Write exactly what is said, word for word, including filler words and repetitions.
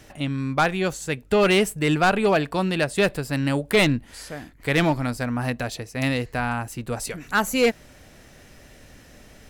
en varios sectores del barrio Balcón de la ciudad, esto es en Neuquén. Sí. Queremos conocer más detalles ¿eh? de esta situación. Así es.